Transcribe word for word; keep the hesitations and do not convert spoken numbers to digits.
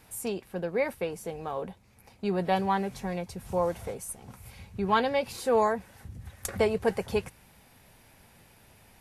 seat for the rear-facing mode, you would then want to turn it to forward-facing. You want to make sure that you put the kick